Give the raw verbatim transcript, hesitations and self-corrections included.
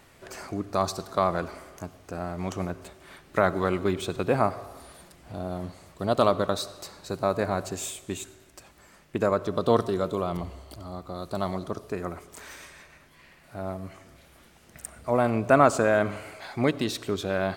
uut aastat ka veel, et ma usun, et praegu veel võib seda teha. Kui nädala pärast seda teha, et siis vist pidevat juba tordiga tulema, aga täna mul torti ei ole. Olen tänase mõtiskluse